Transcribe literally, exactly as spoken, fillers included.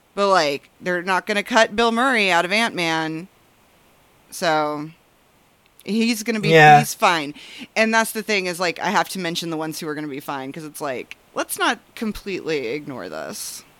But, like, they're not going to cut Bill Murray out of Ant-Man. So, he's going to be, yeah. he's fine. And that's the thing is, like, I have to mention the ones who are going to be fine. Because it's like, let's not completely ignore this.